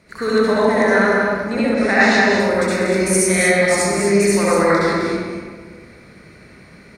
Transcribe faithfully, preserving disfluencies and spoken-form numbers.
could open up new professional opportunities and possibilities for working.